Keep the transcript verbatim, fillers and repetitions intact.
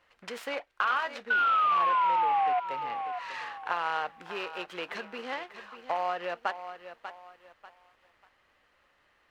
जिसे आज भी भारत में लोग देखते हैं। आ, ये एक लेखक भी हैं और